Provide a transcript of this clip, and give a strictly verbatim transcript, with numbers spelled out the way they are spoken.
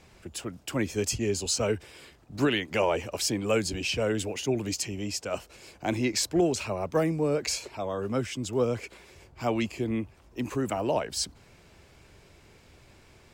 for twenty, thirty years or so. Brilliant guy. I've seen loads of his shows, watched all of his T V stuff, and he explores how our brain works, how our emotions work, how we can improve our lives.